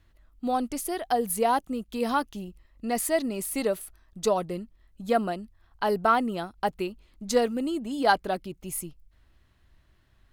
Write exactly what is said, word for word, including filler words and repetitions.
ਮੌਂਟੇਸਰ ਅਲ ਜ਼ਯਾਤ ਨੇ ਕਿਹਾ ਕਿ ਨਸਰ ਨੇ ਸਿਰਫ਼ ਜੌਰਡਨ, ਯਮਨ, ਅਲਬਾਨੀਆ ਅਤੇ ਜਰਮਨੀ ਦੀ ਯਾਤਰਾ ਕੀਤੀ ਸੀ।